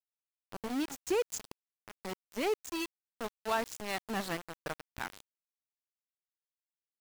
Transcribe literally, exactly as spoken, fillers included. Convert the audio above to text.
ale nie dzieci. Dzieci to właśnie narzędzie zdrowej pracy.